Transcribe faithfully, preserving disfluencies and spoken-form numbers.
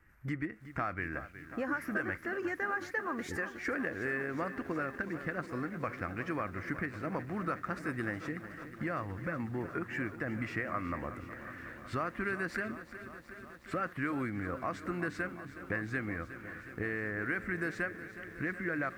gibi tabirler. Ya hastalıktır ya da başlamamıştır. Şöyle e, mantık olarak tabii ki her hastalığın bir başlangıcı vardır şüphesiz ama burada kastedilen şey yahu ben bu öksürükten bir şey anlamadım. Zatüre desem zatüre uymuyor. Astım desem benzemiyor. E, reflü desem reflü alakalı